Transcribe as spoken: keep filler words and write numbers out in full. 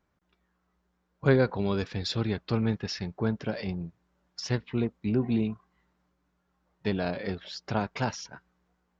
Juega como defensor y actualmente se encuentra en Sheffield Lublin de la Ekstraklasa.